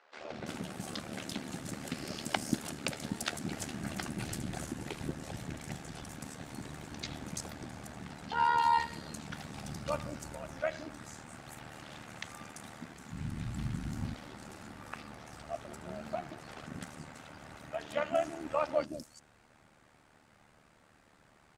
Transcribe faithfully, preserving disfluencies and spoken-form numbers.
Gentlemen,